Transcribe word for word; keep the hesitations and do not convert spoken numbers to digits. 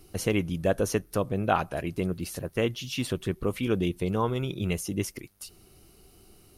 una serie di dataset open data ritenuti strategici sotto il profilo dei fenomeni in essi descritti.